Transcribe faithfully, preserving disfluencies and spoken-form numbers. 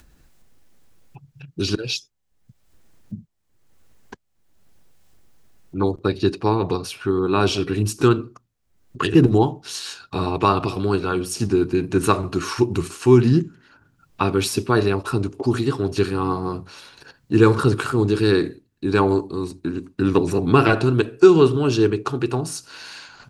Je l'ai ach- Non, t'inquiète pas, parce que là, j'ai Brimstone près de moi. Euh, bah, apparemment, il a aussi des, des- des armes de, fo- de folie. Ah, bah, je sais pas, il est en train de courir, on dirait un... Il est en train de courir, on dirait... Il est, en- il est dans un marathon, mais heureusement, j'ai mes compétences.